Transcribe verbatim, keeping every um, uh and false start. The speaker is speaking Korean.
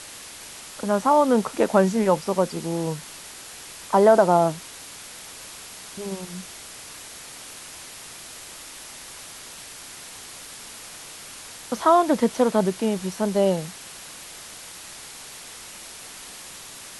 그냥 사원은 크게 관심이 없어가지고 가려다가 음, 사원들 대체로 다 느낌이 비슷한데